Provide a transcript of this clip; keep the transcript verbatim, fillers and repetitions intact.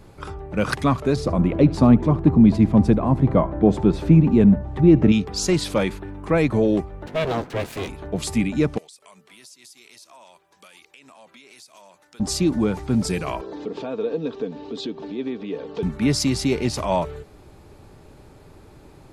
Rig klagtes aan die Uitsaai Klagtekommissie van Suid-Afrika, posbus vier een twee drie ses vyf Craig Hall, N A B vier, of stuur die e-pos aan B C C S A by N A B S A punt co punt Z A. Vir verdere inligting besoek w w w punt b c c s a